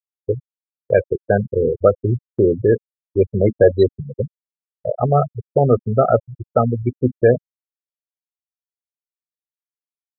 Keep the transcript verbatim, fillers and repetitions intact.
Gerçekten e, başka hiçbir şehirde yaşamayı tercih etmedim. E, ama sonrasında artık İstanbul gittikçe